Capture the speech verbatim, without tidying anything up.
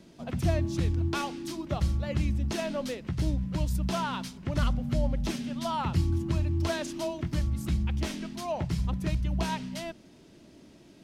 Attention out to the ladies and gentlemen who will survive when I perform and kick it live. Cause with a threshold grip, you see, I came to brawl. I'm taking whack and